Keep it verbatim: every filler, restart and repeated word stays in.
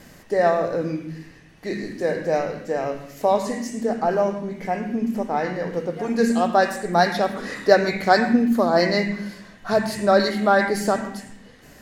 der, ähm, der, der, der Vorsitzende aller Migrantenvereine oder der Bundesarbeitsgemeinschaft der Migrantenvereine hat neulich mal gesagt,